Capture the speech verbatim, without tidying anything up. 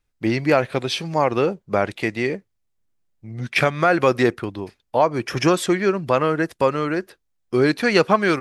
Benim bir arkadaşım vardı, Berke diye. Mükemmel body yapıyordu. Abi çocuğa söylüyorum, bana öğret bana öğret. Öğretiyor, yapamıyorum.